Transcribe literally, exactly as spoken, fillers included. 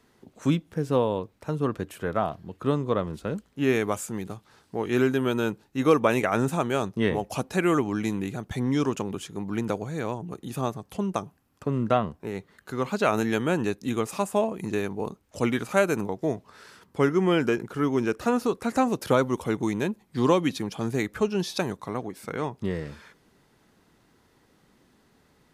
구입해서 탄소를 배출해라 뭐 그런 거라면서요? 예, 맞습니다. 뭐 예를 들면은 이걸 만약에 안 사면 예. 뭐 과태료를 물리는데 이게 한 백 유로 정도 지금 물린다고 해요. 뭐 이산화탄소 톤당. 톤당. 예, 그걸 하지 않으려면 이제 이걸 사서 이제 뭐 권리를 사야 되는 거고 벌금을 내 그리고 이제 탄소 탈탄소 드라이브를 걸고 있는 유럽이 지금 전 세계 표준 시장 역할을 하고 있어요. 예.